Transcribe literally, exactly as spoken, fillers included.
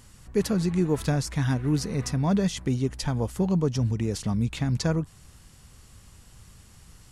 به تازگی گفته است که هر روز اعتمادش به یک توافق با جمهوری اسلامی کمتر و